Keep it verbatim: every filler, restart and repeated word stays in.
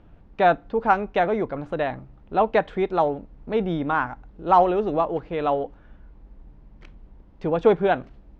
แกทุกครั้งแกก็อยู่กับนักแสดงแล้วแกทวีตเราไม่ดีมากเราเลยรู้สึกว่าโอเคเราถือว่าช่วยเพื่อน